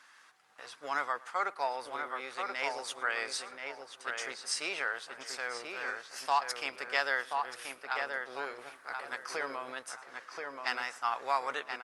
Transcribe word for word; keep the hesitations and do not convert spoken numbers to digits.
is one of our protocols, one, one of our using nasal sprays, using nasal sprays to treat seizures, and so seizures. thoughts came together, thoughts came together, blue, in a clear moment, in a clear moment, and I thought, wow, would it be